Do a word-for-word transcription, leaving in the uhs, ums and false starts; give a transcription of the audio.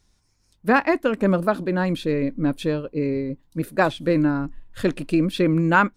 והאתר כמרווח ביניים שמאפשר אה, מפגש בין החלקיקים, שהם